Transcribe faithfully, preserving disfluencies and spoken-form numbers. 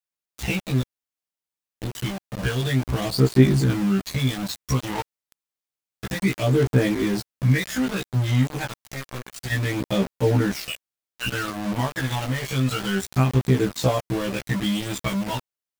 taking to building processes and routines for your. I think the other thing is make sure that you have a understanding of ownership. There are marketing automations or there's complicated software that can be used by multiple